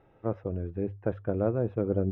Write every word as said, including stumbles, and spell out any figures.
razones de esta escalada es el gran